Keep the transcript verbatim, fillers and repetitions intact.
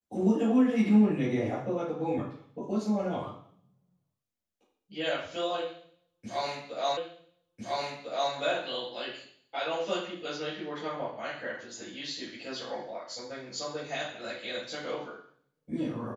What, what are they doing in the game? I feel like a boomer. What, what's going on? Yeah, I feel like on on on on that note, like I don't feel like people as many people are talking about Minecraft as they used to because of Roblox. Something something happened in that game that took over. Yeah,